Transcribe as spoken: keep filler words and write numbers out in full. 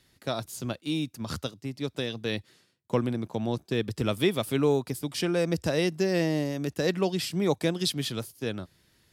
כעצמאית, מחתרתית יותר בכל מיני מקומות בתל אביב, אפילו כסוג של מתעד, מתעד לא רשמי או כן רשמי של הסצנה.